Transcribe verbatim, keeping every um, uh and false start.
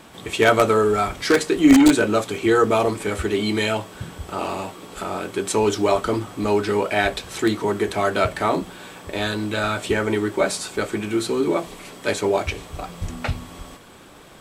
If you have other uh, tricks that you use, I'd love to hear about them. Feel free to email. Uh, uh, it's always welcome. Mojo at three chord guitar dot com. And uh, if you have any requests, feel free to do so as well. Thanks for watching. Bye.